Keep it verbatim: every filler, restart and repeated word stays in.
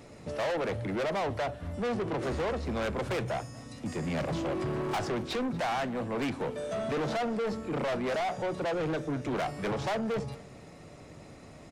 Esta obra, escribió La Mauta, no es de profesor, sino de profeta. Y tenía razón. Hace ochenta años lo dijo. De los Andes irradiará otra vez la cultura. De los Andes